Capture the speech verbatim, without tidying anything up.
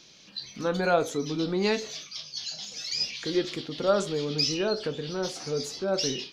Нумерацию буду менять. Клетки тут разные. Вон и девятка, тринадцать, двадцать пять.